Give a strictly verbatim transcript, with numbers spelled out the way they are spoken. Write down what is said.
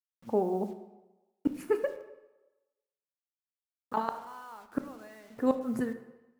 고. 아, 그러네. 그거 좀 질,